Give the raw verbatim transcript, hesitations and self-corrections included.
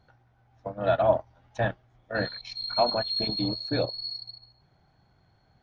For not at all. ten. Very nice. How much pain do you feel?